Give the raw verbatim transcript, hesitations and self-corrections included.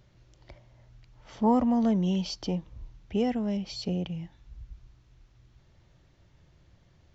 формула мести первая серия